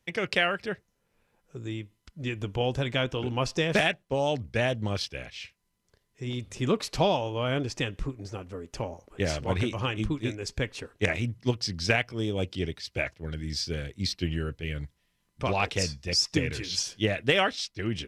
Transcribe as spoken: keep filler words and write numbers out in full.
Franco character? The the, the bald-headed guy with the little mustache? Fat, bald, bad mustache. He he looks tall, although I understand Putin's not very tall. He's yeah, but he, behind he, Putin he, in this picture. Yeah, he looks exactly like you'd expect, one of these uh, Eastern European Puppets. blockhead dictators. Stooges. Yeah, they are stooges.